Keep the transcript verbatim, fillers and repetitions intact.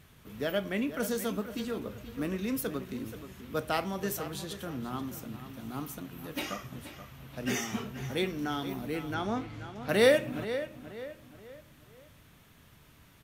There are many processes of Bhakti Yoga, many limbs of Bhakti Yoga. But Tarmode Sarvashreshta Nam Sankirtan. Nam Sankirtan, that's top. Hare Hare Nama, Hare Nama, Hare Hare.